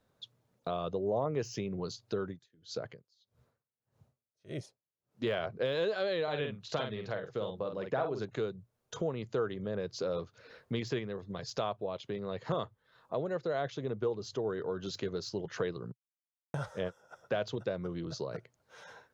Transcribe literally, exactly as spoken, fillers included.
Uh, the longest scene was thirty-two seconds. Jeez. Yeah. And, I mean, I didn't time the entire film, but like that was a good twenty, thirty minutes of me sitting there with my stopwatch being like, huh, I wonder if they're actually going to build a story or just give us little trailer. And that's what that movie was like.